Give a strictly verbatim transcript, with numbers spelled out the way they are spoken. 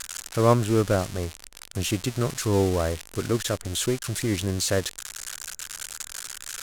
Her arms were about me, and she did not draw away, but looked up in sweet confusion and said,